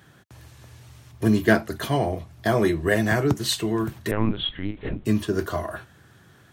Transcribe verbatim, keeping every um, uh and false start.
When he got the call, Allie ran out of the store, down the street, and into the car.